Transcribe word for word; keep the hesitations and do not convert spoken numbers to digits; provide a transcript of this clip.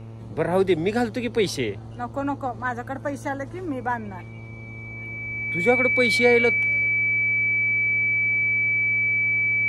बरं राहू दे, मी घालतो की पैसे. नको नको, माझ्याकडे पैसे आले की मी बांधणार. तुझ्याकडे पैसे यायला